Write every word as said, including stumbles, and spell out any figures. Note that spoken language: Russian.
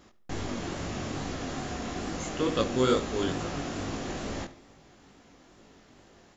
что такое олька?